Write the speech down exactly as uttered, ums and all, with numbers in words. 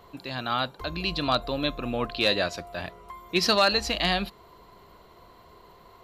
इम्तिहानात अगली जमातों में प्रमोट किया जा सकता है। इस हवाले से अहम